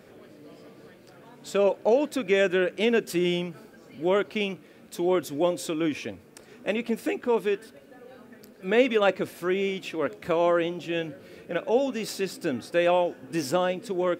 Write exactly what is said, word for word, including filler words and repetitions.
So all together in a team, working towards one solution. And you can think of it maybe like a fridge or a car engine. You know, all these systems, they are designed to work